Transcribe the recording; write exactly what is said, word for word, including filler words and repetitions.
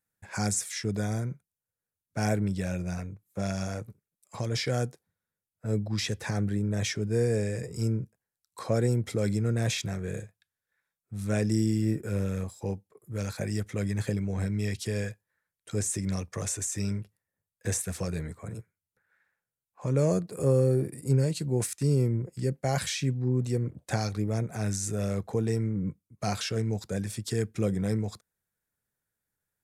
حذف شدن برمیگردن و حالا شاید گوش تمرین نشده این کار این پلاگین رو نشنوه، ولی خب بالاخره یه پلاگین خیلی مهمیه که تو سیگنال پروسسینگ استفاده میکنیم. حالا اینایی که گفتیم یه بخشی بود، یه تقریبا از کل این بخشای مختلفی که پلاگین های مختلف